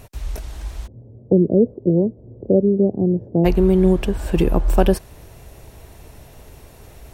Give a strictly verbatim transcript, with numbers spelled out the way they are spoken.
Um elf Uhr werden wir eine Schweigeminute für die Opfer des